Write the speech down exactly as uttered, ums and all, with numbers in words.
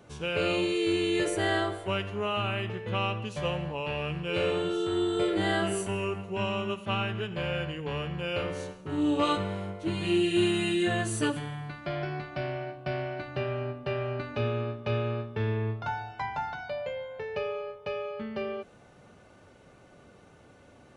Be yourself. Why try to copy someone else? else? You're more qualified than anyone else. Want to be yourself.